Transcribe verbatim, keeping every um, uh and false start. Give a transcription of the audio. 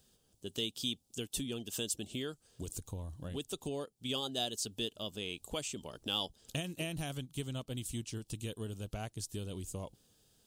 that they keep their two young defensemen here. With the core, right. With the core. Beyond that, it's a bit of a question mark. Now, And and haven't given up any future to get rid of that Backes deal that we thought